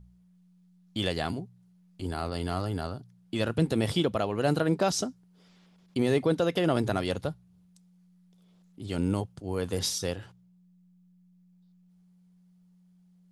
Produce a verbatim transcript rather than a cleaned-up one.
Y la llamo, y nada, y nada, y nada. Y de repente me giro para volver a entrar en casa y me doy cuenta de que hay una ventana abierta. Y yo, no puede ser.